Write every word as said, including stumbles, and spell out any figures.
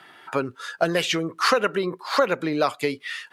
unless you're incredibly, incredibly lucky.